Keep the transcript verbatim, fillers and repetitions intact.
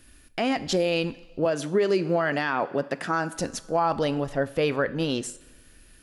Aunt Jane was really worn out with the constant squabbling with her favorite niece.